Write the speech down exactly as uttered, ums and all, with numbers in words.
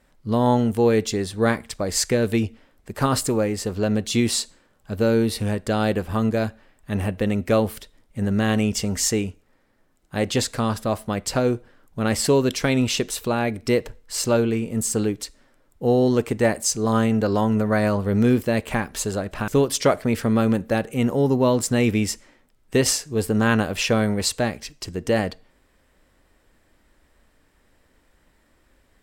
Long voyages racked by scurvy, the castaways of La Méduse are those who had died of hunger and had been engulfed in the man-eating sea. I had just cast off my tow when I saw the training ship's flag dip slowly in salute. All the cadets lined along the rail removed their caps as I passed. Thought struck me for a moment that in all the world's navies, this was the manner of showing respect to the dead.